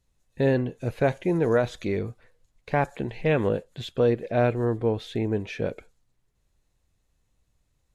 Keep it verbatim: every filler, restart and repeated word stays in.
In effecting the rescue, Captain Hamlet displayed admirable seamanship.